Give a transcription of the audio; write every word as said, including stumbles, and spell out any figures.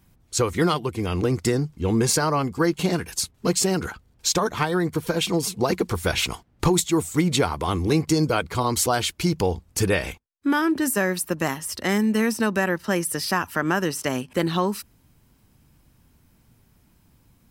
So if you're not looking on LinkedIn, you'll miss out on great candidates like Sandra. Start hiring professionals like a professional. Post your free job on linkedin dot com slash people today. Mom deserves the best, and there's no better place to shop for Mother's Day than Whole